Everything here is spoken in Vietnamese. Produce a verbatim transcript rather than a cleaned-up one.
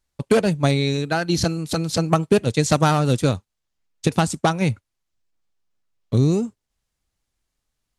Tuyết ơi, mày đã đi săn săn săn băng tuyết ở trên Sapa bao giờ chưa? Trên Phan Xipang ấy. Ừ,